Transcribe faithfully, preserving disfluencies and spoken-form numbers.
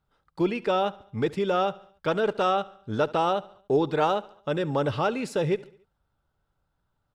કુલિકા, મિથિલા, કનરતા, લતા, ઓદ્રા અને મનહાલી સહિત